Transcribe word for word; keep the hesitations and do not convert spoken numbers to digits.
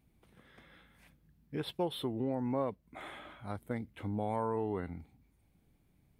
It's supposed to warm up, I think, tomorrow and